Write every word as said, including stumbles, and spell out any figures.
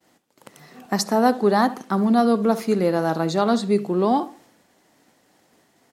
Està decorat amb una doble filera de rajoles bicolor.